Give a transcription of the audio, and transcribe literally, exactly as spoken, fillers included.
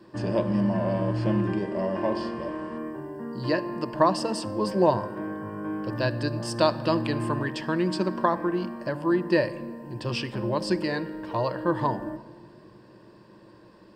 to help me and my uh, family get our house back. Yet the process was long, but that didn't stop Duncan from returning to the property every day until she could once again call it her home.